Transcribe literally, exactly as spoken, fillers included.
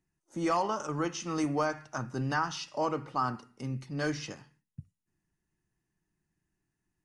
Fiala originally worked at the Nash Auto Plant in Kenosha.